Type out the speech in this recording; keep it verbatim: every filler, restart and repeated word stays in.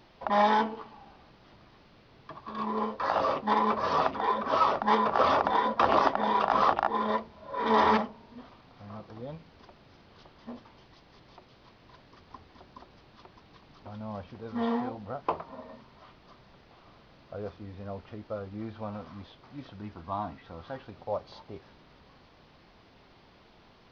Hangat again. I know I should have a steel brush. I just use an old cheapo used one that used, used to be for varnish, so it's actually quite stiff.